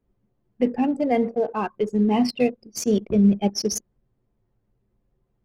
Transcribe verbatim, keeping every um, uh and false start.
The continental op is a master of deceit in the exercise.